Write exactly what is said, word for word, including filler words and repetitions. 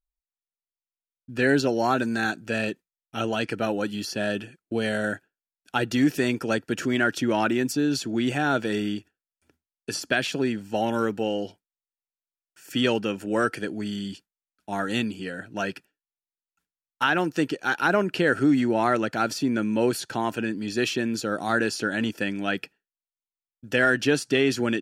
there's a lot in that that I like about what you said, where I do think, like, between our two audiences, we have a especially vulnerable field of work that we are in here. Like, I don't think, I, I don't care who you are. Like, I've seen the most confident musicians or artists or anything. Like, there are just days when it